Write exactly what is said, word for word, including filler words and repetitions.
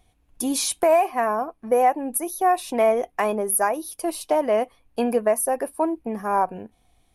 Die Späher werden sicher schnell eine seichte Stelle im Gewässer gefunden haben.